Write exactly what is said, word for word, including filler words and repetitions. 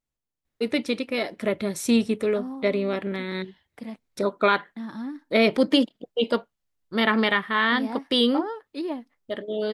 Itu jadi kayak gradasi gitu loh dari Oh, warna oke. Gerak. coklat, Nah, eh putih, putih ke merah-merahan, ke iya. pink, Oh, iya. terus